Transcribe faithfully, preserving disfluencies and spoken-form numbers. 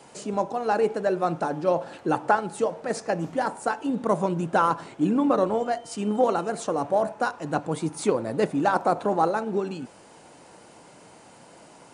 con la rete del vantaggio. La Tanzio pesca di piazza in profondità, il numero nove si invola verso la porta e da posizione defilata trova l'angolino.